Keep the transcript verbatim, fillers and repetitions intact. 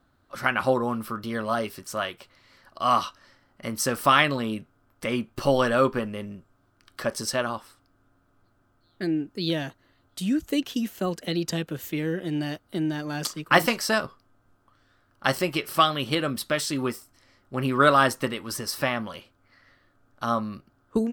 trying to hold on for dear life. It's like, ugh. And so finally they pull it open and cuts his head off. And yeah, do you think he felt any type of fear in that in that last sequence? I think so. I think it finally hit him, especially with when he realized that it was his family. Um, who